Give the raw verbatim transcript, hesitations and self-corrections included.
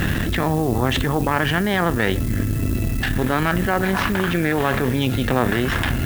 Oh, acho que roubaram a janela, velho. Vou dar uma analisada nesse vídeo meu lá que eu vim aqui aquela vez.